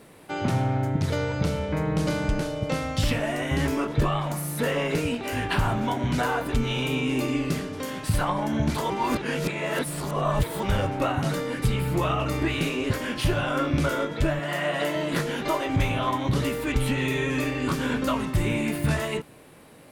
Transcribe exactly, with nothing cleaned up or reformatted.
J'aime penser à mon avenir sans trop bouger, sauf pour ne pas y voir le pire. Je me perds dans les méandres du futur, dans les défaites.